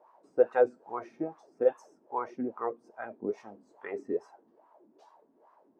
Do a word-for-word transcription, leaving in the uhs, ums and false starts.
such as quotient sets, quotient groups, and quotient spaces.